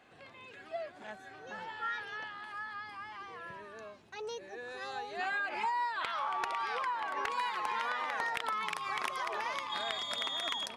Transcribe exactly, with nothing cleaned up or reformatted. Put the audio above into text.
That's cool. I need the color. Yeah, yeah.